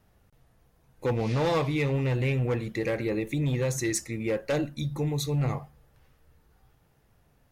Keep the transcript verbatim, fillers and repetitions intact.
Como no había una lengua literaria definida, se escribía tal y como sonaba.